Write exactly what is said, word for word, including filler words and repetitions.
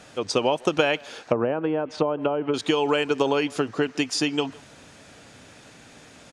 So off the back, around the outside, Nova's Girl ran to the lead from Cryptic Signal.